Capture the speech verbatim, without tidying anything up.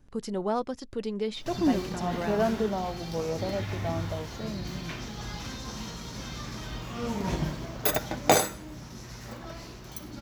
Put in a well-buttered pudding dish. 조금 넣자. 계란도 나오고 뭐 여러 가지 나온다고 써있네.